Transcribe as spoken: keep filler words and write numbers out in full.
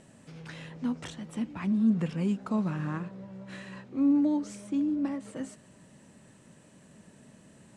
No přece paní Drakeová. Musíme se